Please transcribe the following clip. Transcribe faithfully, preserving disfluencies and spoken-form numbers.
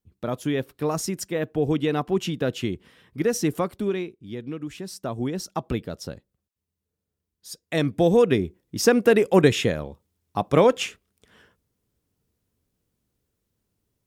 Pracuje v klasické pohodě na počítači, kde si faktury jednoduše stahuje z aplikace. Z M-pohody jsem tedy odešel. A proč?